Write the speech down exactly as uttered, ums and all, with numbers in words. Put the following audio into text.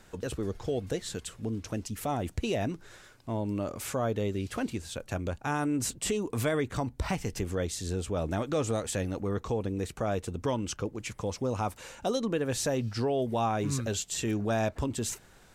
As we record this at one twenty-five p m on Friday the twentieth of September, and two very competitive races as well. Now, it goes without saying that we're recording this prior to the Bronze Cup, which of course will have a little bit of a say draw-wise mm. as to where punters